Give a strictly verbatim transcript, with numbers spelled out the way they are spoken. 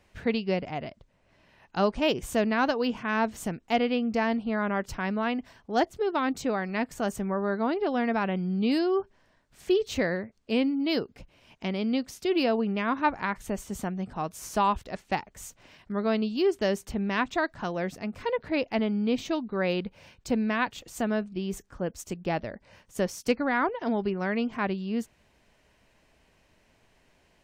Pretty good edit. Okay, so now that we have some editing done here on our timeline, let's move on to our next lesson where we're going to learn about a new feature in Nuke. And in Nuke Studio, we now have access to something called soft effects. And we're going to use those to match our colors and kind of create an initial grade to match some of these clips together. So stick around and we'll be learning how to use